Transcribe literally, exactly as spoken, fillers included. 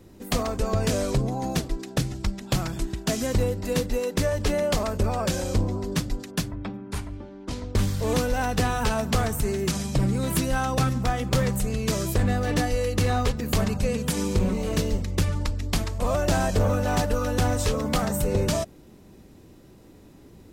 Odo yewu, enye de de de de de odo yewu. Oh Lord, have mercy. Can you see how I'm vibrating? Oh, send a weather idea will be fornicating. Oh Lord, oh Lord, oh Lord, show mercy.